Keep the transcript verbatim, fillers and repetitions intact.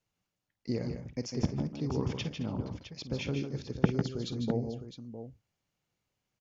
Yeah, it's definitely worth checking out, especially if the pace was involved.